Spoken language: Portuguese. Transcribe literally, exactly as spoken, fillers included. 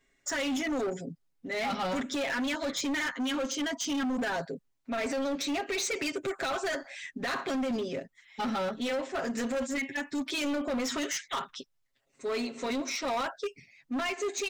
sair de novo, né? Uhum. Porque a minha rotina, minha rotina tinha mudado, mas eu não tinha percebido por causa da pandemia. Uhum. E eu, eu vou dizer para tu que no começo foi um choque. Foi, foi um choque, mas eu tinha